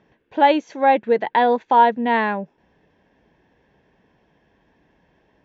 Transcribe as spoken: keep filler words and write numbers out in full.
Place red with L five now.